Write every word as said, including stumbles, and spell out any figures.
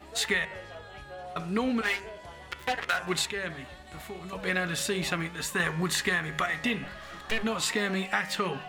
scared. Um, normally, that would scare me. The thought of not being able to see something that's there would scare me, but it didn't. It did not scare me at all.